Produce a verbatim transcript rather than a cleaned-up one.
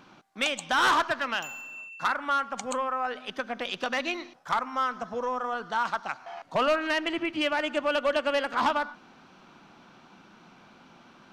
මේ දාහතටම කර්මාන්ත පුරවරවල් එකකට එක බැගින් කර්මාන්ත පුරවරවල් දාහතක් කොළොන් නැමිලි පිටියේ වලිග පොළ ගොඩක වෙල කහවත්